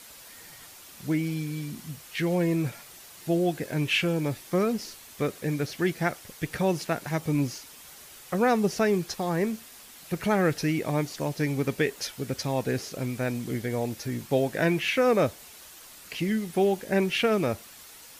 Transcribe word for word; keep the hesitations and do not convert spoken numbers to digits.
We join Vorg and Sherna first, but in this recap, because that happens around the same time, for clarity, I'm starting with a bit with the TARDIS and then moving on to Vorg and Sherna. Cue Vorg and Sherna.